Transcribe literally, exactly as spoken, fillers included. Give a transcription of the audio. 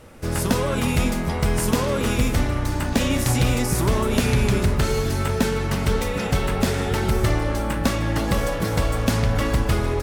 Свої, свої, і всі свої.